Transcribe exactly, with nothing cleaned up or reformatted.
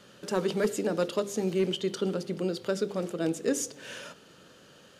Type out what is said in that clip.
habe. Ich möchte es Ihnen aber trotzdem geben, steht drin, was die Bundespressekonferenz ist.